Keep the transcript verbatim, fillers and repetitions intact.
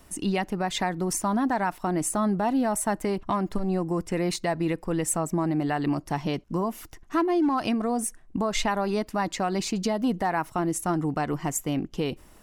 وضعیت بشردوستانه در افغانستان بر ریاست آنتونیو گوترش دبیر کل سازمان ملل متحد گفت: همه ما امروز با شرایط و چالش جدید در افغانستان روبرو هستیم که